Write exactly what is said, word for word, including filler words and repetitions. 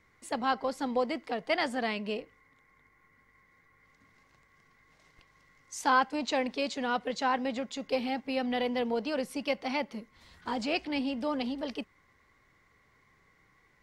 सभा को संबोधित करते नजर आएंगे। सातवें चरण के चुनाव प्रचार में जुट चुके हैं पीएम नरेंद्र मोदी और इसी के तहत आज एक नहीं, दो नहीं बल्कि